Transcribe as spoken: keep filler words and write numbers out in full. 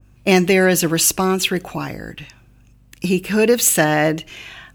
and there is a response required. He could have said,